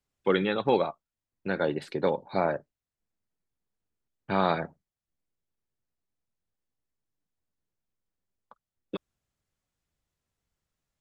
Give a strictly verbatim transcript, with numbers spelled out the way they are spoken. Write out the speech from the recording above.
ボルネオの方が長いですけど、はい。はい。